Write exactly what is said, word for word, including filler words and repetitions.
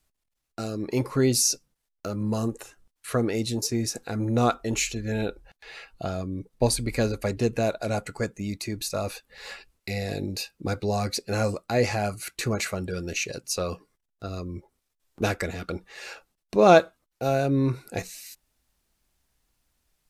um, increase a month from agencies. I'm not interested in it, um, mostly because if I did that, I'd have to quit the YouTube stuff and my blogs, and I, I have too much fun doing this shit. So um, not going to happen. But um, I th